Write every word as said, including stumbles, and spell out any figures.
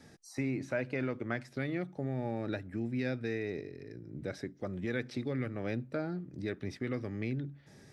Sí, sabes que lo que más extraño es como las lluvias de, de hace, cuando yo era chico en los noventa y al principio de los dos mil.